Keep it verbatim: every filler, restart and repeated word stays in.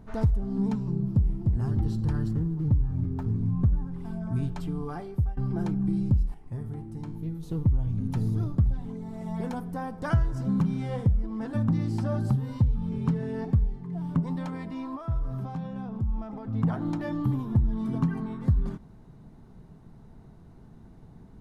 Talk to me, like the stars in the night. With you I find my peace, everything feels so bright. And after dancing, yeah, your melody so sweet, yeah. In the rhythm of our love, my body done them me.